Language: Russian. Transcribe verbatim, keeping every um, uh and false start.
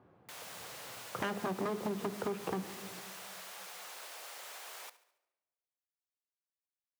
Красный, красный, частушки.